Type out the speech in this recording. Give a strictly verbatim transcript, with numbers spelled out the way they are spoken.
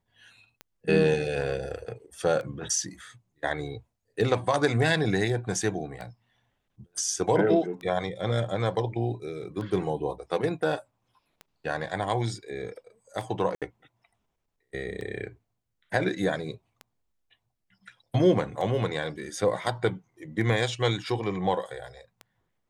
إمم. آآ فبس ف يعني إلا في بعض المهن اللي هي تناسبهم يعني. بس برضه فهمتك. يعني أنا أنا برضه آآ ضد الموضوع ده. طَب أنت يعني أنا عاوز آآ آخُد رأيك. آآ هل يعني عمومًا، عمومًا يعني ب سواء حتى بما يشمل شُغل المرأة يعني